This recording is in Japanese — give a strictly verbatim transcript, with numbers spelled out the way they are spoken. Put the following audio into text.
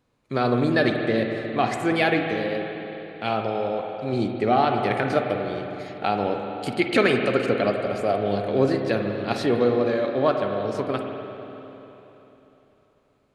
まあ、あのみんなで行って、まあ、普通に歩いてあの見に行ってわーみたいな感じだったのに、あの結局去年行った時とかだったらさ、もうなんかおじいちゃん足ヨボヨボでおばあちゃんも遅くなって